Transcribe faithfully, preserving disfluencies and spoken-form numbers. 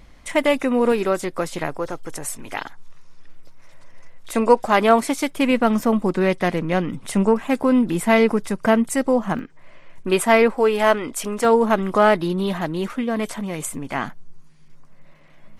최대 규모로 이뤄질 것이라고 덧붙였습니다. 중국 관영 씨씨티비 방송 보도에 따르면 중국 해군 미사일 구축함 쯔보함, 미사일 호위함 징저우함과 리니함이 훈련에 참여했습니다.